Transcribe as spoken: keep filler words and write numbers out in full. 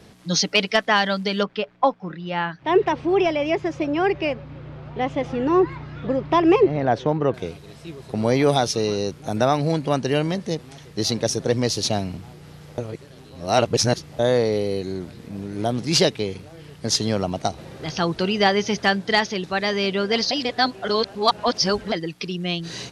no se percataron de lo que ocurría. Tanta furia le dio a ese señor que la asesinó brutalmente. Es el asombro que, como ellos hace, andaban juntos anteriormente, dicen que hace tres meses se han... A las personas, eh, la noticia que el señor la ha matado. Las autoridades están tras el paradero del del crimen.